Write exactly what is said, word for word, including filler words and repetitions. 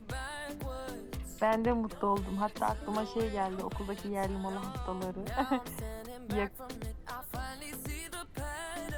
Ben de mutlu oldum. Hatta aklıma şey geldi, okuldaki yerli malı haftaları.